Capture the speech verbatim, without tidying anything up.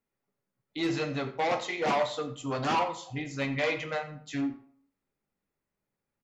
Isn't the party also to announce his engagement to